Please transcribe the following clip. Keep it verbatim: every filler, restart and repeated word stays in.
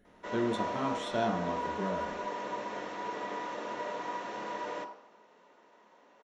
There was a harsh sound like a groan.